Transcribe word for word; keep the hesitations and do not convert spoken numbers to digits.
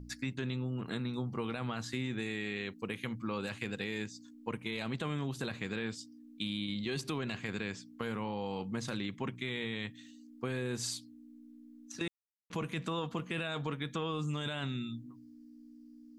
escrito en ningún, en ningún programa así de, por ejemplo, de ajedrez, porque a mí también me gusta el ajedrez y yo estuve en ajedrez, pero me salí porque, pues, sí, porque todo, porque era, porque todos no eran